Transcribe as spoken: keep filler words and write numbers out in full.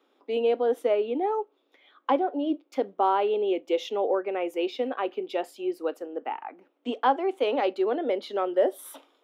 being able to say, you know, I don't need to buy any additional organization. I can just use what's in the bag. The other thing I do want to mention on this